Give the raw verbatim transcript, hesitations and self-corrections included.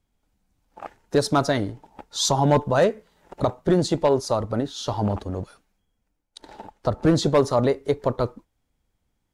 त्यसमा चाहिँ सहमत भए र प्रिन्सिपल सर पनि सहमत हुनुभयो। तर प्रिन्सिपल सरले एकपटक